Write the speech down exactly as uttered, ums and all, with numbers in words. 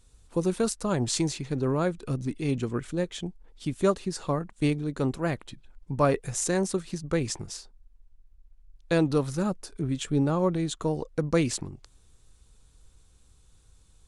For the first time since he had arrived at the age of reflection, he felt his heart vaguely contracted by a sense of his baseness, and of that which we nowadays call abasement.